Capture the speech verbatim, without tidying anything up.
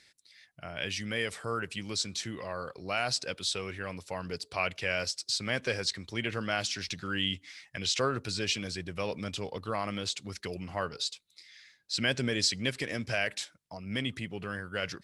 Uh, as you may have heard, if you listened to our last episode here on the Farm Bits podcast, Samantha has completed her master's degree and has started a position as a developmental agronomist with Golden Harvest. Samantha made a significant impact on many people during her graduate